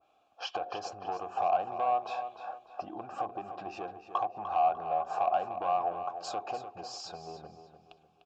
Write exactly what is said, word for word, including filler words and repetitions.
Stattdessen wurde vereinbart, die unverbindliche Kopenhagener Vereinbarung zur Kenntnis zu nehmen.